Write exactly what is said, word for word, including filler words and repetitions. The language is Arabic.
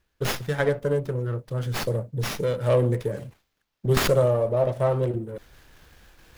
بس في حاجات تانية انت ما جربتهاش الصراحة، بس هقول لك يعني. بص انا بعرف اعمل